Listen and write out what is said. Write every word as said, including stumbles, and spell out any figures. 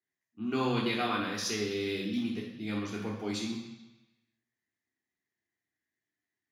no llegaban a ese límite, digamos, de porpoising.